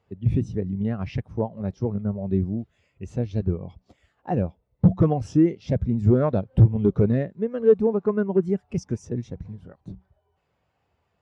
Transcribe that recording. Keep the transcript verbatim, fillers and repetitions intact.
du Festival Lumière. À chaque fois, on a toujours le même rendez-vous et ça, j'adore. Alors, pour commencer, Chaplin's Word, tout le monde le connaît, mais malgré tout, on va quand même redire qu'est-ce que c'est le Chaplin's Word.